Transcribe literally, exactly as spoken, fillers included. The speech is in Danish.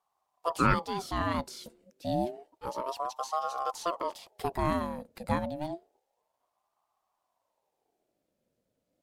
Og det er det så, at de, altså hvis man skal sige det sådan lidt simpelt, kan gøre, kan gøre hvad de vil.